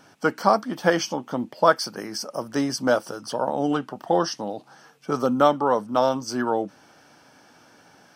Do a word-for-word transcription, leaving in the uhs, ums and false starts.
The computational complexities of these methods are only proportional to the number of non-zero